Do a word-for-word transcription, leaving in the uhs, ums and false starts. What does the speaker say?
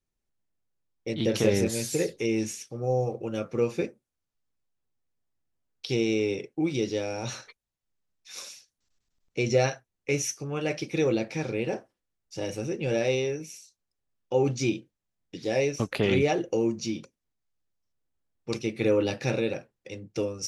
En ¿Y tercer qué semestre es? es como una profe que, uy, ella, ella es como la que creó la carrera. O sea, esa señora es O G. Ella es Ok, real O G porque creó la carrera.